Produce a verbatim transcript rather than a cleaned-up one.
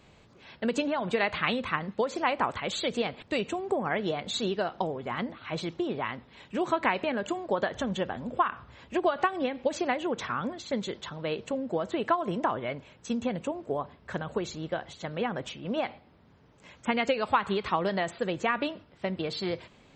那么今天我们就来谈一谈薄熙来倒台事件对中共而言是一个偶然还是必然？如何改变了中国的政治文化？如果当年薄熙来入常，甚至成为中国最高领导人，今天的中国可能会是一个什么样的局面？参加这个话题讨论的四位嘉宾分别是